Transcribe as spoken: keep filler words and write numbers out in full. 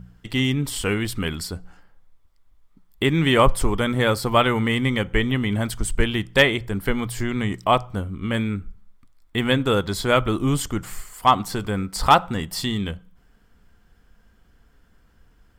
Igen servicemeldelse. Inden vi optog den her, så var det jo meningen, at Benjamin han skulle spille i dag, den femogtyvende ottende Men eventet er desværre blevet udskudt frem til den trettende i tiende